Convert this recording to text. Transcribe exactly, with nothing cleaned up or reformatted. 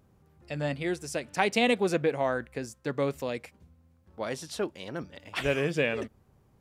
And then here's the second. Titanic was a bit hard because they're both like... Why is it so anime? That is anime.